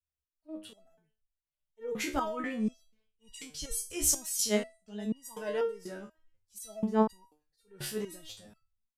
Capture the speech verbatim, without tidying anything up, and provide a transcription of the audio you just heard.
contournable. Elle occupe un rôle unique et est une pièce essentielle dans la mise en valeur des œuvres qui seront bientôt sous le feu des acheteurs.